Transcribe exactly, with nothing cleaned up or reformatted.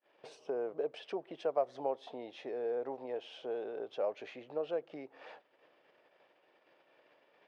Przyczółki trzeba wzmocnić, również trzeba oczyścić dno rzeki.